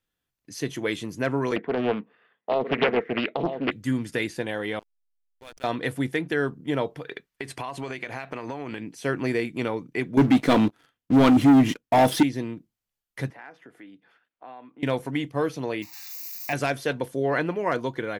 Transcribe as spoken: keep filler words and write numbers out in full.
situations, never really putting them all together for the ultimate doomsday scenario. But um, if we think they're, you know, it's possible they could happen alone, and certainly they, you know, it would become one huge off-season catastrophe. Um, you know, for me personally, as I've said before, and the more I look at it, I